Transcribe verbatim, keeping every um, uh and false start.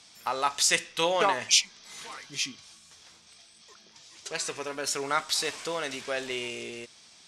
All'upsettone. No, vicino. Vicino. Questo potrebbe essere un upsettone di quelli